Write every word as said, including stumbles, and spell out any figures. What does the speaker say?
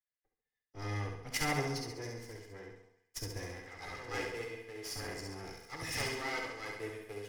Um, I tried to lose the babyface weight today. I got a light babyface size. I'm gonna tell you right, I have a light babyface